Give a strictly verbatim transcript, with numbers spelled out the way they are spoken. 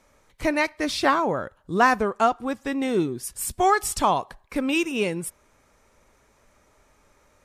Connect the Shower, lather up with the news, sports talk, comedians,